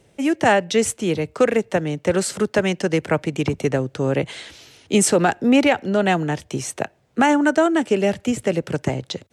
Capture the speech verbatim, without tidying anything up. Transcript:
Aiuta a gestire correttamente lo sfruttamento dei propri diritti d'autore. Insomma, Miriam non è un'artista, ma è una donna che le artiste le protegge.